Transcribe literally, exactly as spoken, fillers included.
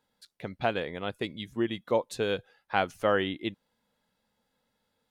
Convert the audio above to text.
compelling. And I think you've really got to have very